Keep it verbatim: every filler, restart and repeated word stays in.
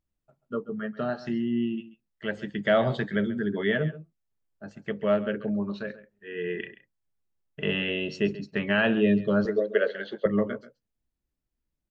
documentos así clasificados o secretos del gobierno, así que puedas ver como, no sé, eh, eh, si existen aliens, cosas así, conspiraciones súper locas.